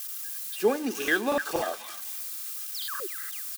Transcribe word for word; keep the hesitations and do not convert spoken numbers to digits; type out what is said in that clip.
Join the Earlook Club.